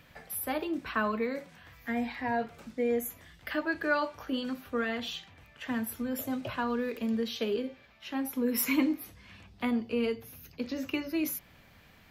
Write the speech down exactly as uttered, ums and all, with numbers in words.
setting powder, I have this CoverGirl Clean Fresh translucent powder in the shade Translucent, and it's it just gives me